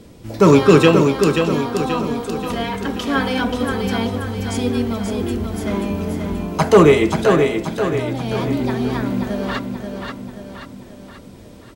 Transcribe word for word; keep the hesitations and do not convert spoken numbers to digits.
倒位各种，倒位各种，倒位各种，各种。啊，徛咧也无自在，心里嘛无自在。啊，倒咧，倒咧，倒咧，倒咧。